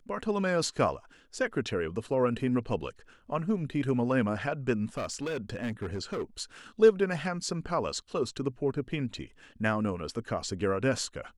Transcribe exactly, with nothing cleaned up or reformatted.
Bartolomeo Scala, secretary of the Florentine Republic, on whom Tito Melema had been thus led to anchor his hopes, lived in a handsome palace close to the Porta Pinti, now known as the Casa Gherardesca.